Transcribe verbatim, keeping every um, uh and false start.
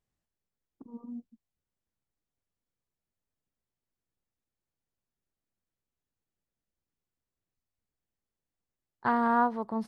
Hum. Ah, vou